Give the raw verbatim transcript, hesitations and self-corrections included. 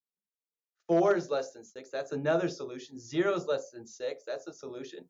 four is less than six. That's another solution. zero is less than six. That's a solution.